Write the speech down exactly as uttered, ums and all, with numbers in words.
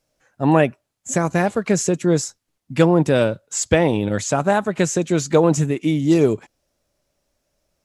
I'm like, South Africa citrus going to Spain or South Africa citrus going to the E U.